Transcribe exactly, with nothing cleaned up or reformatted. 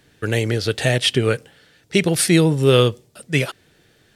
Her name is attached to it. People feel the the